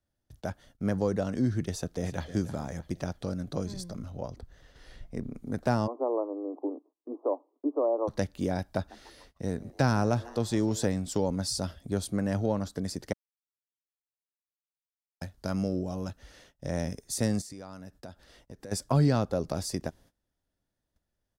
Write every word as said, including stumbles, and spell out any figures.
että me voidaan yhdessä tehdä hyvää ja pitää toinen toisistamme huolta. Ja tämä on sellainen niin kuin iso, iso erotekijä, että täällä tosi usein Suomessa, jos menee huonosti, niin sitten tai muualle sen sijaan, että, että edes ajateltaisiin sitä